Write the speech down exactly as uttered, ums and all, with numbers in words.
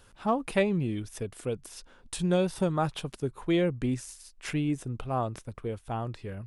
"How came you," said Fritz, "to know so much of the queer beasts, trees, and plants that we have found here?"